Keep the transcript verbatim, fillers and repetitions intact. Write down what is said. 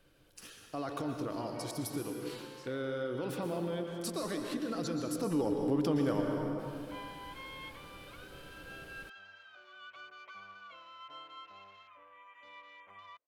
A la kontra, o, coś w tym stylu. E, Wolfa mamy... Co to? Okej, okay, Hidden Agenda, co to było? Bo by to minęło.